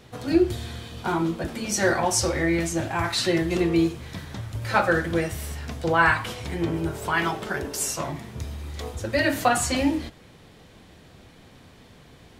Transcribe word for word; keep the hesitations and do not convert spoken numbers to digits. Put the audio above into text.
blue, um, but these are also areas that actually are going to be covered with black in the final print, so it's a bit of fussing.